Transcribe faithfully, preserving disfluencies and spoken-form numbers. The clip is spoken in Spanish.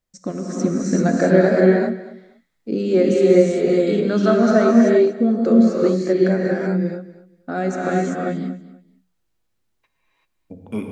conocimos en la carrera y, este, y nos vamos a ir juntos de intercambio a España.